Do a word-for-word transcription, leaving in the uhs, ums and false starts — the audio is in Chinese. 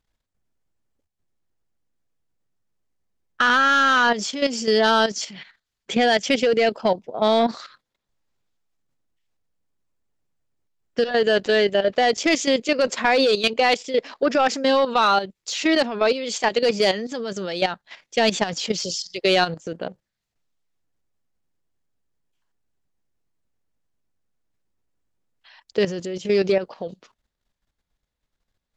啊，确实啊，确，天呐，确实有点恐怖哦。对的，对的，但确实这个词儿也应该是，我主要是没有往吃的方面，因为想这个人怎么怎么样，这样一想，确实是这个样子的。对对对，就有点恐怖。